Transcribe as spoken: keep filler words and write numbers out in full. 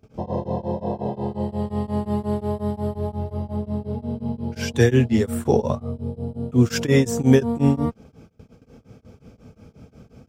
Stell dir vor, du stehst mitten